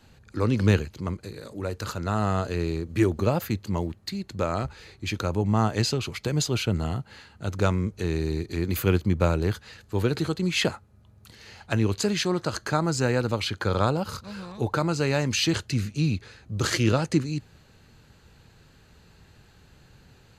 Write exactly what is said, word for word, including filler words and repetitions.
לא נגמרת. אולי תחנה ביוגרפית, מהותית בה, היא שכעבור מה, עשר או שתים עשרה שנה, את גם נפרדת מבעלך, ועוברת לחיות עם אישה. אני רוצה לשאול אותך כמה זה היה דבר שקרה לך, או כמה זה היה המשך טבעי, בחירה טבעית,